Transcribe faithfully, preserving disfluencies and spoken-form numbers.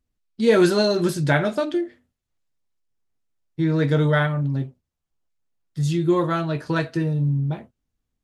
Yeah, was it was it Dino Thunder? You like go around like did you go around like collecting Mac?